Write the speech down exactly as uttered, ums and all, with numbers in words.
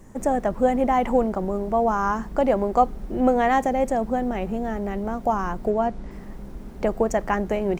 เจอแต่เพื่อนที่ได้ทุนกับมึงปะวะก็เดี๋ยวมึงก็มึงน่าจะได้เจอเพื่อนใหม่ที่งานนั้นมากกว่ากูว่าเดี๋ยวกูจัดการตัวเองอยู่